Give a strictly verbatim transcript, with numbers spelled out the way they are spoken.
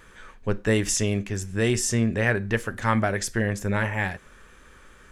what they've seen, because they seen they had a different combat experience than I had.